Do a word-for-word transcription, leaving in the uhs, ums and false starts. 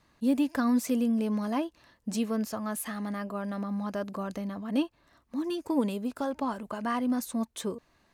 यदि काउन्सिलिङले मलाई जीवनसँग सामना गर्नमा मद्दत गर्दैन भने म निको हुने विकल्पहरूका बारेमा सोच्छु।